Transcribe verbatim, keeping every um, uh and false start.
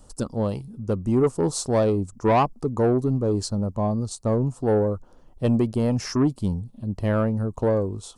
Instantly, the beautiful slave dropped the golden basin upon the stone floor and began shrieking and tearing her clothes.